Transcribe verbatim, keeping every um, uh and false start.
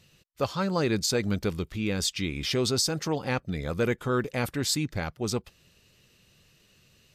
The highlighted segment of the P S G shows a central apnea that occurred after C PAP was applied.